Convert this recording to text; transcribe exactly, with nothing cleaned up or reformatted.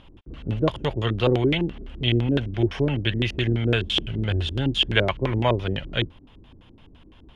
Ddeqduq Darwin yenna-d Buffon belli tilmast mehzent s leɛqel maḍi.